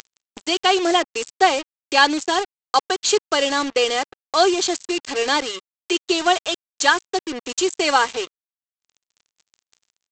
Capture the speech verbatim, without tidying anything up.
जे काही मला दिसतंय त्यानुसार अपेक्षित परिणाम देण्यात अयशस्वी ठरणारी ती केवळ एक जास्त किमतीची सेवा आहे.